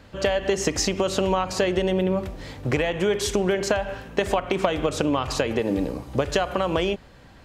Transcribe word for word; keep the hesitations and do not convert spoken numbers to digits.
चाहे तो sixty percent marks चाहिए ने मिनिमम, ग्रैजुएट स्टूडेंट्स है तो फोर्टी फाइव परसेंट मार्क्स चाहिए ने मिनिमम। बच्चा अपना मई